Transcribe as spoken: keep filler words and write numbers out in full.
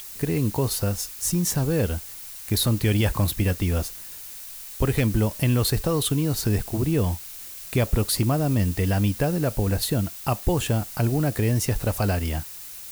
creen cosas sin saber que son teorías conspirativas. Por ejemplo, en los Estados Unidos se descubrió que aproximadamente la mitad de la población apoya alguna creencia estrafalaria.